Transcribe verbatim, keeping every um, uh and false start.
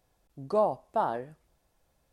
gapar